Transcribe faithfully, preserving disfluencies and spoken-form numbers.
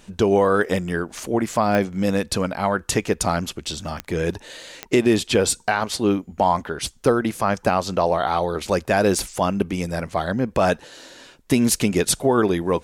door and your forty-five minute to an hour ticket times, which is not good. It is just absolute bonkers. thirty-five thousand dollars hours. Like, that is fun to be in that environment, but things can get squirrely real